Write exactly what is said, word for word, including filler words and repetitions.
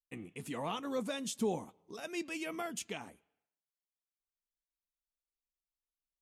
If you're on a revenge tour, let me be your merch guy.